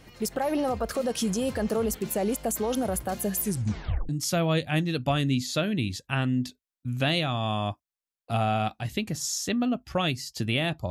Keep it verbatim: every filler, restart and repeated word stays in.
Без правильного подхода к еде и контроля специалиста сложно расстаться с избой. And so I ended up buying these Sonys, and they are, uh, I think, a similar price to the AirPods.